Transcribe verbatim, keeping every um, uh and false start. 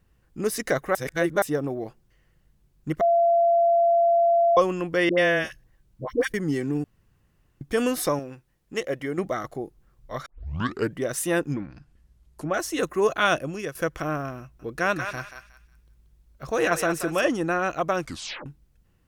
no si kakra sɛ baseɛ no wɔ. Nipa no bɛyɛ wɔbɛpɛ mmienu, mpem nson ne aduonu baako, ɔha ne aduasia num. Kumasi yɛ kuro a emu yɛ fɛ paa wɔ Ghana ha. Ɛhɔ yɛ asantemaa nyinaa abankɛse.